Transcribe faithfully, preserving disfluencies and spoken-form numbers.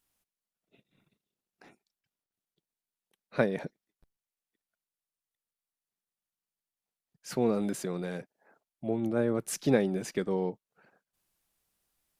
はい、そうなんですよね。問題は尽きないんですけど、